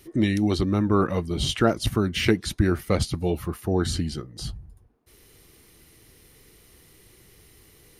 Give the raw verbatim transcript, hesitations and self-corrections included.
He was a member of the Stratford Shakespeare Festival for four seasons.